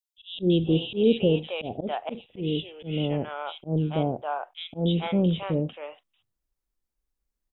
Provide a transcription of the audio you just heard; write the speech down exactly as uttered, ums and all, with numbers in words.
He defeated the executioner and the enchantress.